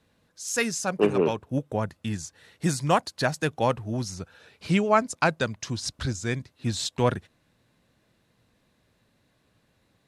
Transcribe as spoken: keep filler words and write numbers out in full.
says something mm-hmm. about who God is. He's not just a God who's, he wants Adam to present his story.